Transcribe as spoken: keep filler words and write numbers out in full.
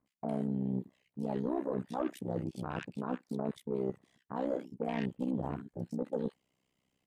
ähm, Dialoge und Schauspieler, die ich mag. Ich mag zum Beispiel alle deren Kinder. Das müssen